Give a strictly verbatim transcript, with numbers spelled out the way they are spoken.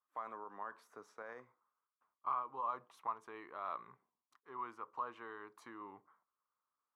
final remarks to say? Uh, well, I just want to say um, it was a pleasure to